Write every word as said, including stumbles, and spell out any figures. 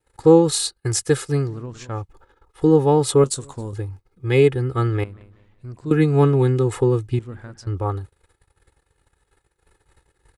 Close and stifling little shop, full of all sorts of clothing, made and unmade, including one window full of beaver hats and bonnets.